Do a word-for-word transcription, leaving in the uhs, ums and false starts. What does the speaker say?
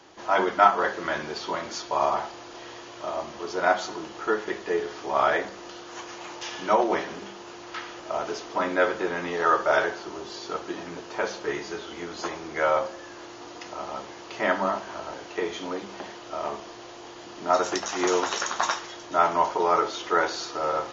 I would not recommend this wing spa. Um, it was an absolute perfect day to fly. No wind. Uh, this plane never did any aerobatics. It was uh, in the test phases, using uh, uh, camera uh, occasionally. Uh, not a big deal. Not an awful lot of stress. Uh,